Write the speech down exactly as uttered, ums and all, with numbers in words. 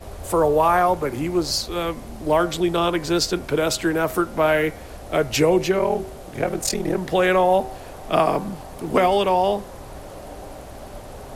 for a while, but he was uh, largely non-existent. Pedestrian effort by uh, JoJo. We haven't seen him play at all, um, well at all.